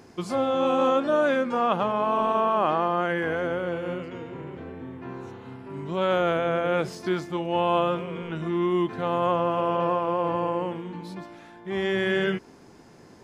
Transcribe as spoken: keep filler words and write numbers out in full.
Hosanna in the highest. Blessed is the one who comes in